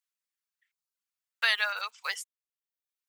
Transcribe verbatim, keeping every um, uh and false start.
Pero, pues